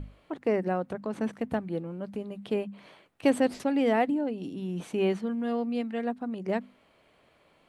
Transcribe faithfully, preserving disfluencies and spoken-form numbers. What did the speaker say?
porque la otra cosa es que también uno tiene que, que ser solidario y, y si es un nuevo miembro de la familia,